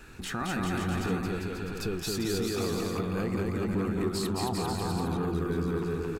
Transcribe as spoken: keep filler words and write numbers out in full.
Trying, trying to, to, to, to see a, a, a negative number get smaller.